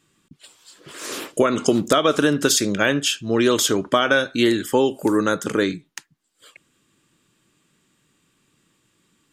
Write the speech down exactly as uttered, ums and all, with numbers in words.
Quan comptava trenta-cinc anys morí el seu pare i ell fou coronat rei.